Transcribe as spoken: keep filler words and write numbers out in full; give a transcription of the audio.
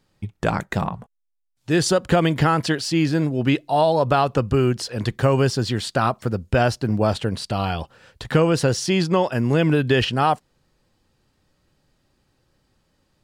dot com. This upcoming concert season will be all about the boots, and Tecovas is your stop for the best in Western style. Tecovas has seasonal and limited edition offers